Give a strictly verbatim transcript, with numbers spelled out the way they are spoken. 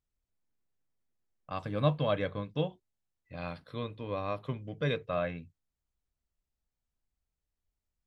아, 그 연합 동아리야, 그건 또? 야, 그건 또, 아, 그럼 못 빼겠다. 이.